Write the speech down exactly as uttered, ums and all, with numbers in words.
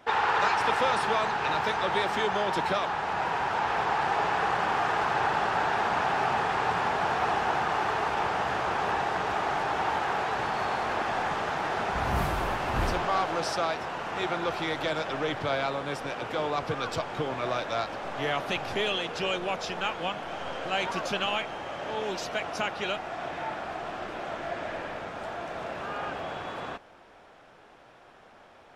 That's the first one, and I think there'll be a few more to come. It's a marvellous sight. Even looking again at the replay, Alan, isn't it? A goal up in the top corner like that. Yeah, I think he'll enjoy watching that one later tonight. Oh, spectacular.